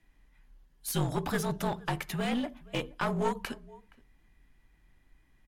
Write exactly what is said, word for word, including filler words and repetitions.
Son représentant actuel est Awok.